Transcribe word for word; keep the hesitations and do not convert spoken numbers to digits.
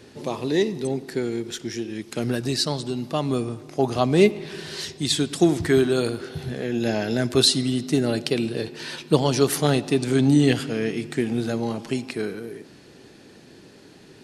Parler, donc, euh, parce que j'ai quand même la décence de ne pas me programmer. Il se trouve que le, la, l'impossibilité dans laquelle Laurent Geoffrin était de venir euh, et que nous avons appris que